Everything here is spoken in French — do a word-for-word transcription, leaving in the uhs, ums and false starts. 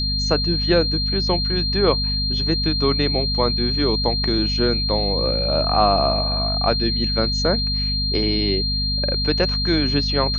ça devient de plus en plus dur. Je vais te donner mon point de vue en tant que jeune dans, euh, à, à deux mille vingt-cinq et euh, peut-être que je suis en